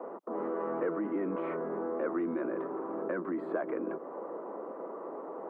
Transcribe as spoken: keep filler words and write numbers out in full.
Every inch, every minute, every second.